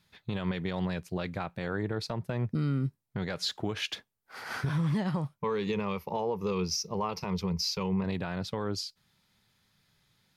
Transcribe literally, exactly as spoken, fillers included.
you know, maybe only its leg got buried or something. Mm. Maybe it got squished. Oh, no. Or, you know, if all of those, a lot of times when so many dinosaurs